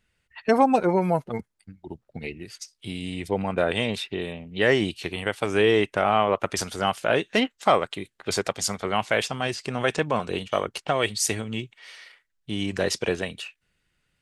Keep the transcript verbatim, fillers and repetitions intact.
Eu vou, ma- eu vou montar um um grupo com eles e vou mandar a gente. E aí, o que a gente vai fazer e tal? Ela tá pensando em fazer uma festa. Aí a gente fala que, que você tá pensando em fazer uma festa, mas que não vai ter banda. Aí a gente fala, que tal a gente se reunir e dar esse presente?